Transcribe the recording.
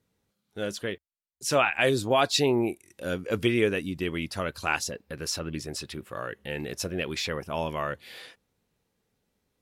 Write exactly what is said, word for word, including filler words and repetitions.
That's great. So I, I was watching a, a video that you did where you taught a class at, at the Sotheby's Institute for Art, and it's something that we share with all of our